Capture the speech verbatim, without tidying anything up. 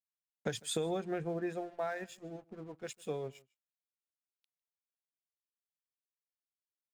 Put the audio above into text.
as pessoas, mas valorizam mais o lucro do que as pessoas.